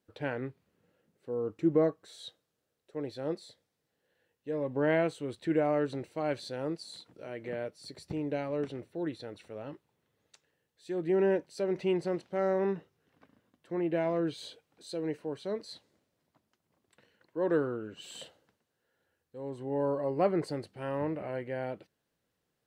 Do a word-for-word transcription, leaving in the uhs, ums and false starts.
ten for two bucks twenty cents. Yellow brass was two dollars and five cents. I got sixteen dollars and forty cents for that. Sealed unit, seventeen cents a pound, twenty dollars and seventy-four cents. Rotors, those were eleven cents a pound. I got